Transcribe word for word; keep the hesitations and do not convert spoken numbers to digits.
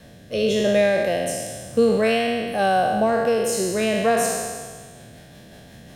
Asian Americans who ran uh, markets, who ran restaurants.